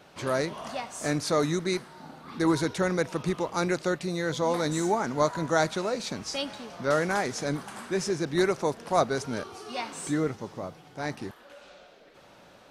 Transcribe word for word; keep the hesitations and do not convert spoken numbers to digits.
right? Yes. And so you beat, there was a tournament for people under thirteen years old, yes. and you won. Well, congratulations. Thank you. Very nice. And this is a beautiful club, isn't it? Yes. Beautiful club. Thank you.